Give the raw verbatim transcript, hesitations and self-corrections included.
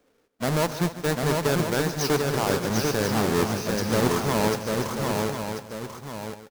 Mae modd rhedeg neu gerdded trwy'r cae yn y lle newydd, ond dewch nôl, dewch nôl, dewch nôl.